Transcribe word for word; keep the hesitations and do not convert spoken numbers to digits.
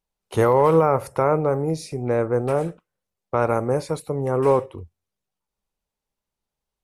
και όλα αυτά να μη συνέβαιναν παρά μέσα στο μυαλό του.